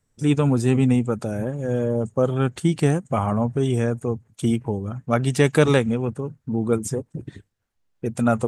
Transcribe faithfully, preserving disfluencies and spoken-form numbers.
ये तो मुझे भी नहीं पता है, अ, पर ठीक है, पहाड़ों पे ही है तो ठीक होगा, बाकी चेक कर लेंगे वो तो गूगल से। इतना तो